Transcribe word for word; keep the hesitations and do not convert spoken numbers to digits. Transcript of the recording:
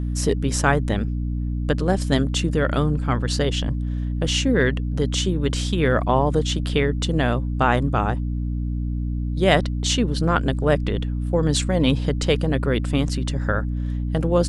sit beside them, but left them to their own conversation, assured that she would hear all that she cared to know by and by. Yet she was not neglected, for Miss Rennie had taken a great fancy to her, and was